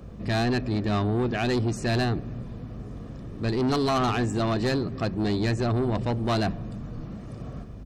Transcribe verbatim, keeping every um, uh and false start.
كانت لداود عليه السلام، بل إن الله عز وجل قد ميزه وفضله